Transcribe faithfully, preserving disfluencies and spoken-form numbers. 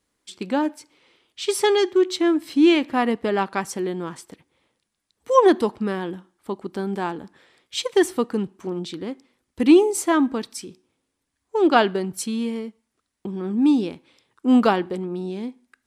câștigați și să ne ducem fiecare pe la casele noastre. Bună tocmeală, făcută îndală, și desfăcând pungile, prinse a împărți. Un galben ție, unul mie, un galben mie,